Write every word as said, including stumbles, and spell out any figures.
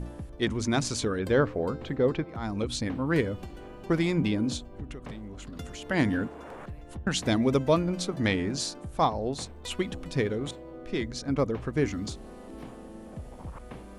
It was necessary, therefore, to go to the island of Saint Maria, where the Indians, who took the Englishmen for Spaniards, furnished them with abundance of maize, fowls, sweet potatoes, pigs, and other provisions.